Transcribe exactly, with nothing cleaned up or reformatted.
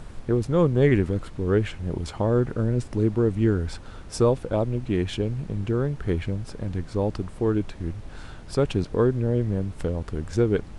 It was no negative exploration, it was hard, earnest labor of years, self-abnegation, enduring patience, and exalted fortitude, such as ordinary men fail to exhibit.